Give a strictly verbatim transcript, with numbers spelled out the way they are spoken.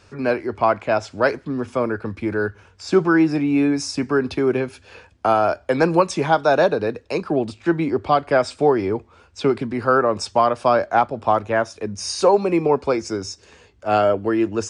and edit your podcast right from your phone or computer. Super easy to use, super intuitive. Uh, and then once you have that edited, Anchor will distribute your podcast for you so it can be heard on Spotify, Apple Podcasts, and so many more places uh, where you listen